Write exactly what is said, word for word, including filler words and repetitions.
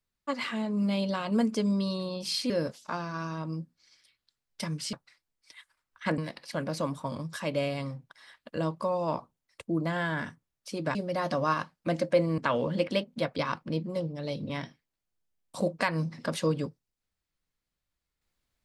ถ้าทานในร้านมันจะมีชื่ออ่าจำชื่อหั่นส่วนผสมของไข่แดงแล้วก็ทูน่าที่แบบชื่อไม่ได้แต่ว่ามันจะเป็นเต๋าเล็กๆหยาบๆนิดนึงอะไรอย่างเงี้ยคลุกกันกับโชยุ